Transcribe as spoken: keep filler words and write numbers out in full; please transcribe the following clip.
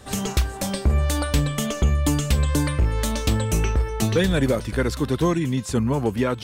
Ben arrivati cari ascoltatori, inizia un nuovo viaggio